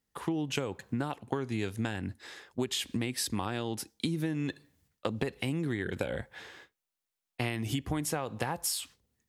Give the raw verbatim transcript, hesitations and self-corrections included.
cruel joke, not worthy of men, which makes Mild even a bit angrier there. And he points out that's